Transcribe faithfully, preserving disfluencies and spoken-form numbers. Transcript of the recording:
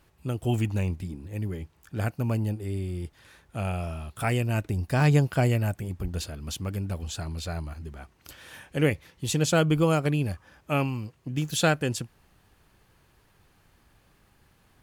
ng COVID nineteen. Anyway, lahat naman yan eh uh, kaya nating, kayang-kaya nating ipagdasal. Mas maganda kung sama-sama, di ba? Anyway, yung sinasabi ko nga kanina, um, dito sa atin, sa